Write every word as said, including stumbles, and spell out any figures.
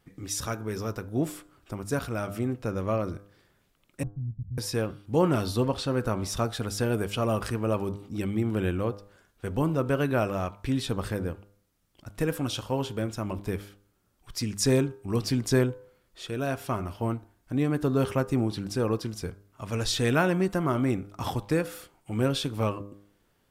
משחק בעזרת הגוף, אתה מצליח להבין את הדבר הזה. בואו נעזוב עכשיו את המשחק של הסרט, אפשר להרחיב עליו עוד ימים ולילות, ובואו נדבר רגע על הפיל שבחדר. הטלפון השחור שבאמצע המרתף. הוא צלצל, הוא לא צלצל? שאלה יפה, נכון? אני באמת עוד לא החלטתי אם הוא צלצל או לא צלצל. אבל השאלה למי אתה מאמין? החוטף אומר שכבר